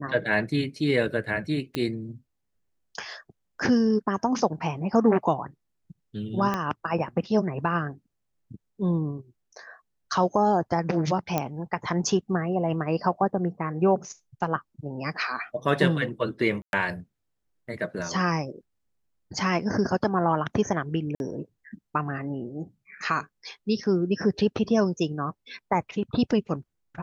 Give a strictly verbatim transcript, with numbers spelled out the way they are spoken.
สถานที่เที่ยวสถานที่กินคือปาต้องส่งแผนให้เขาดูก่อนว่าปาอยากไปเที่ยวไหนบ้างอืมเขาก็จะดูว่าแผนกระชั้นชิดไหมอะไรไหมเขาก็จะมีการโยกสลับอย่างเงี้ยค่ะเขาจะเป็นคนเตรียมการให้กับเราใช่ใช่ก็คือเขาจะมารอรับที่สนามบินเลยประมาณนี้ค่ะนี่คือนี่คือทริปที่เที่ยวจริงๆเนาะแต่ทริปที่มีผล